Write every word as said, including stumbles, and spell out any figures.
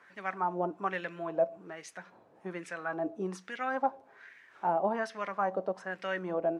Ja varmaan monille muille meistä hyvin sellainen inspiroiva ohjausvuorovaikutuksen ja toimijuuden